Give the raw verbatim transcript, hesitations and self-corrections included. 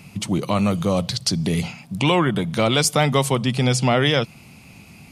We honor God today. Glory to God. Let's thank God for Deaconess Maria.